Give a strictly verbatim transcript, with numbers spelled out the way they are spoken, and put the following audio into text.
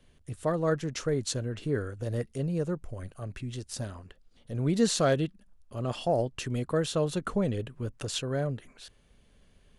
a far larger trade centered here than at any other point on Puget Sound, and we decided on a halt to make ourselves acquainted with the surroundings.